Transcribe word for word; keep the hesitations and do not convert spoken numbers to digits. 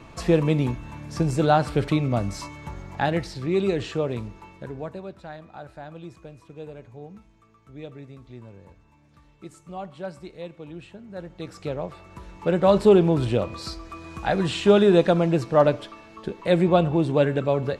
Sphere Mini since the last fifteen months, and it's really assuring that whatever time our family spends together at home, we are breathing cleaner air. It's not just the air pollution that it takes care of, but it also removes germs. I will surely recommend this product to everyone who is worried about the